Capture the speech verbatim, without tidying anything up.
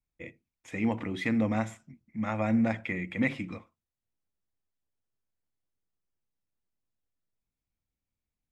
eh, seguimos produciendo más, más bandas que, que México.